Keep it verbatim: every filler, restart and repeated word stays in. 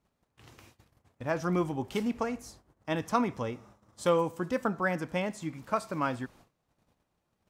It has removable kidney plates and a tummy plate, so for different brands of pants, you can customize your